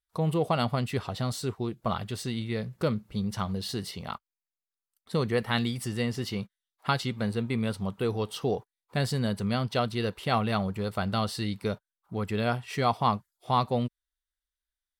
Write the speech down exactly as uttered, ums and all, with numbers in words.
工作换来换去好像似乎本来就是一件更平常的事情啊。所以我觉得谈离职这件事情，它其实本身并没有什么对或错，但是呢怎么样交接的漂亮，我觉得反倒是一个我觉得需要花花功